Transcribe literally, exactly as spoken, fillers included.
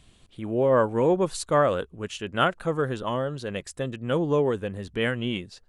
He wore a robe of scarlet which did not cover his arms and extended no lower than his bare knees.